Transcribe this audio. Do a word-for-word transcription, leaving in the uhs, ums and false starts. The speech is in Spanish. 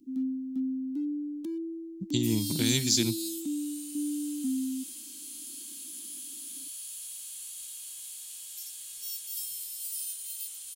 Y es difícil.